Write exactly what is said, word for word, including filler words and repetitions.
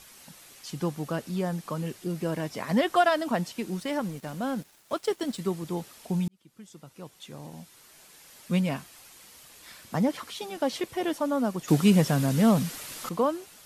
지도부가 이 안건을 의결하지 않을 거라는 관측이 우세합니다만 어쨌든 지도부도 고민이 깊을 수밖에 없죠. 왜냐? 만약 혁신위가 실패를 선언하고 조기 해산하면 그건